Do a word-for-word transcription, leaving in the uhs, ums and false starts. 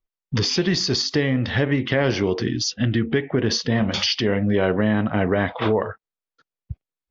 The city sustained heavy casualties and ubiquitous damage during the Iran-Iraq War.